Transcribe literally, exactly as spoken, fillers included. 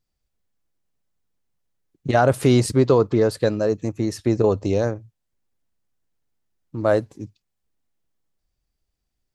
यार फीस भी तो होती है उसके अंदर, इतनी फीस भी तो होती है भाई।